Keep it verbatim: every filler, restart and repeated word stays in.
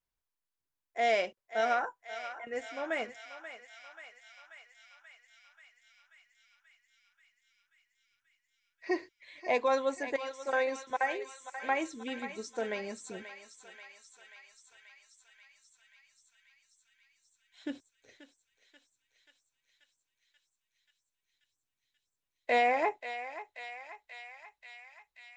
É, aham, é nesse momento. É quando você tem os sonhos mais, mais vívidos também, assim. É, é, é.